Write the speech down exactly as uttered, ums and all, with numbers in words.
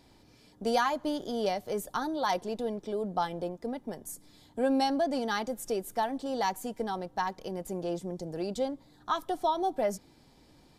The I P E F is unlikely to include binding commitments. Remember, the United States currently lacks economic pact in its engagement in the region after former President